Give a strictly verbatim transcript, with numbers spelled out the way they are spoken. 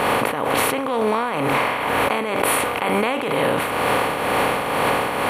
It's that single line, and it's a negative